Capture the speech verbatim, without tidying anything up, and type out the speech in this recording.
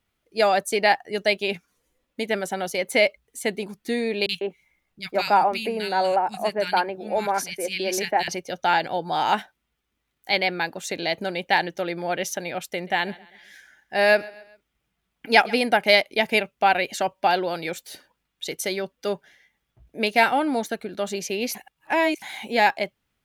joo, että siinä jotenkin, miten mä sanoisin, että se, se niinku tyyli, joka, joka on pinnalla, otetaan, otetaan niinku omaksi, että siihen lisätään sit jotain omaa enemmän kuin silleen, että no niin, tää nyt oli muodissa, niin ostin tän. Öö, ja vintage- ja kirppari-shoppailu on just sit se juttu, mikä on musta kyllä tosi siistiä. Ja et